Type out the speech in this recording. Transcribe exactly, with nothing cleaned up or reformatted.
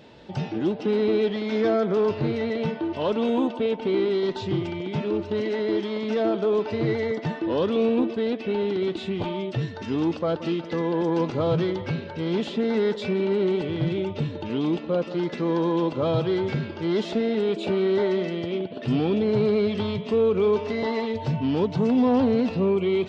রূপেরই আলোকে অরূপে পেয়েছি, রূপেরই আলোকে অরূপে পেয়েছি, রূপাতীত ঘরে এসেছে, রূপাতীত ঘরে এসেছে। মনেরই কোরকে মধুময় ধরে